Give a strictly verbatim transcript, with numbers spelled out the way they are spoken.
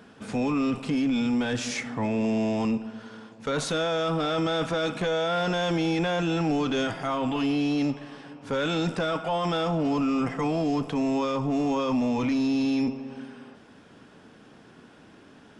الفلك المشحون فساهم فكان من المدحضين فالتقمه الحوت وهو مليم